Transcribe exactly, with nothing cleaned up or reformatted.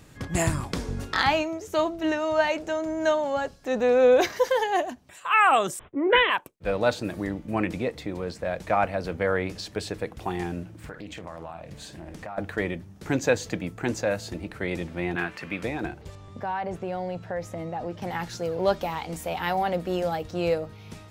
Now. I'm so blue, I don't know what to do. Oh, snap! The lesson that we wanted to get to was that God has a very specific plan for each of our lives. Uh, God created Princess to be Princess, and He created Vanna to be Vanna. God is the only person that we can actually look at and say, I want to be like you.